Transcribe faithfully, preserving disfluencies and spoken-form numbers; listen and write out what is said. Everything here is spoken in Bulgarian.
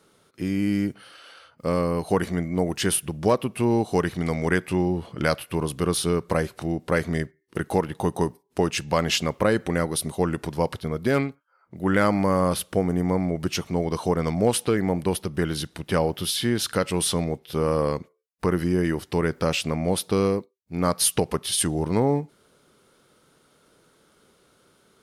И а, ходихме много често до блатото, ходихме на морето, лятото, разбира се, правих по, правихме рекорди, кой кой повече бани ще направи, понякога сме ходили по два пъти на ден. Голям а, спомен имам, обичах много да ходя на моста, имам доста белези по тялото си, скачал съм от а, първия и от втория етаж на моста над сто пъти сигурно.